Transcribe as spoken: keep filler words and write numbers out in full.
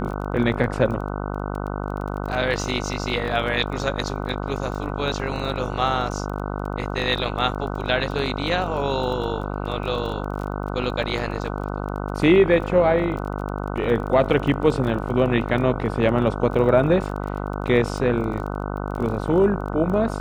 El Necaxa no. A ver, sí, sí, sí. A ver, el Cruz, es un, el Cruz Azul puede ser uno de los más, este, de los más populares, ¿lo dirías o no lo colocarías en ese puesto? Sí, de hecho hay eh, cuatro equipos en el fútbol americano que se llaman los cuatro grandes, que es el Cruz Azul, Pumas,